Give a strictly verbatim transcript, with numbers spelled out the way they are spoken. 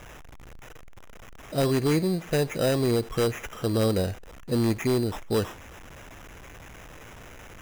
A relieving French army approached Cremona, and Eugene was forced